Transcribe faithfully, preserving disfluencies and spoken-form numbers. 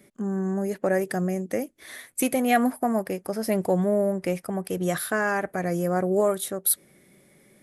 mm, muy esporádicamente. Sí teníamos como que cosas en común, que es como que viajar para llevar workshops